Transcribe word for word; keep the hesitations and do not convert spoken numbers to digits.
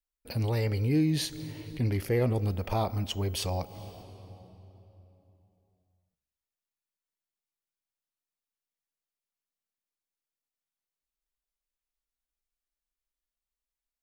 and lambing ewes can be found on the department's website.